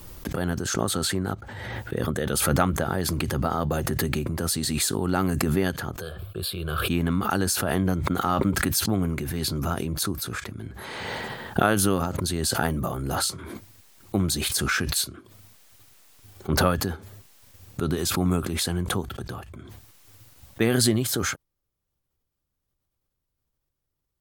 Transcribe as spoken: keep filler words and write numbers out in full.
Brenner des Schlosses hinab, während er das verdammte Eisengitter bearbeitete, gegen das sie sich so lange gewehrt hatte, bis sie nach jenem alles verändernden Abend gezwungen gewesen war, ihm zuzustimmen. Also hatten sie es einbauen lassen, um sich zu schützen. Und heute würde es womöglich seinen Tod bedeuten. Wäre sie nicht so